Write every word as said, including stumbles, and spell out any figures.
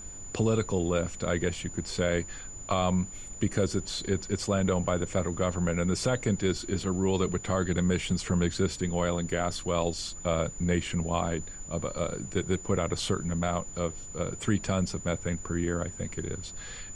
political lift, I guess you could say, um, because it's, it's it's land owned by the federal government. And the second is is a rule that would target emissions from existing oil and gas wells uh, nationwide of, uh, that, that put out a certain amount of uh, three tons of methane per year, I think it is.